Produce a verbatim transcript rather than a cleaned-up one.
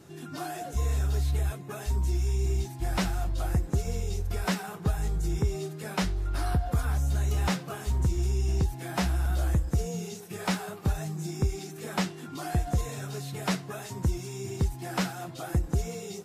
Моя девочка бандитка, бандитка, бандитка, опасная бандитка, бандитка, бандитка, моя девочка бандитка, бандитка.